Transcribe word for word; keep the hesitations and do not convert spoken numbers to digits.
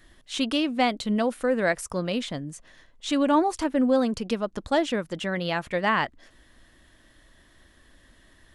She gave vent to no further exclamations. She would almost have been willing to give up the pleasure of the journey after that.